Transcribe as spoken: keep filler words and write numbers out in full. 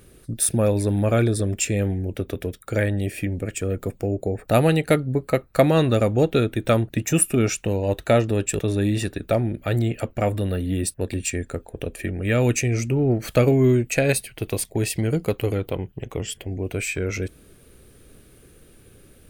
с Майлзом Моралесом, чем вот этот вот крайний фильм про Человеков-пауков. Там они как бы как команда работают, и там ты чувствуешь, что от каждого что-то зависит, и там они оправданно есть, в отличие как вот от фильма. Я очень жду вторую часть, вот это «Сквозь миры», которая там, мне кажется, там будет вообще жесть.